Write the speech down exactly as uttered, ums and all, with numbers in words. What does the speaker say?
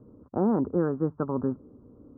and irresistible desire.